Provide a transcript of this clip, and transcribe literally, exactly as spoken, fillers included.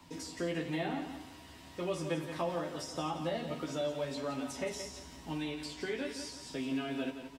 Extruded now. There was a bit of colour at the start there because they always run a test on the extruders, so you know that